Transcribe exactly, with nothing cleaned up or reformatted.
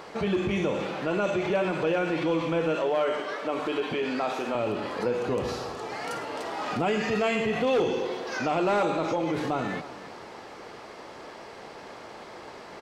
Pilipino na nabigyan ng Bayani Gold Medal Award ng Philippine National Red Cross. nineteen ninety-two, nahalal na congressman.